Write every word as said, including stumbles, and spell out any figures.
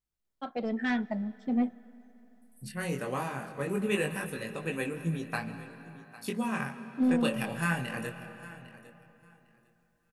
ชอบไปเดินห้างกันเนอะใช่ไหมใช่แต่ว่าวัยรุ่นที่ไปเดินห้างส่วนใหญ่ต้องเป็นวัยรุ่นที่มีตังค์คิดว่าอืไปเปิดแถวมห้างเนี่ยอาจจะ